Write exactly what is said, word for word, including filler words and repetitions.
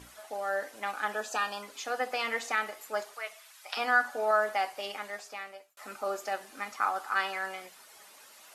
for, you know, understanding, show that they understand it's liquid, the inner core, that they understand it's composed of metallic iron and